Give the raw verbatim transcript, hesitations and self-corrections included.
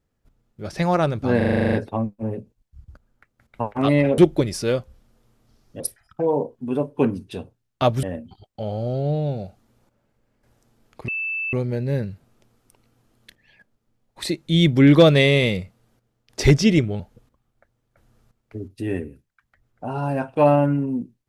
그러니까 생활하는 방에. 네, 방에, 아, 방에 무조건 있어요? 뭐 무조건 있죠. 아, 무, 네. 어, 그- 그러면은 혹시 이 물건의 재질이 뭐? 이제, 아, 약간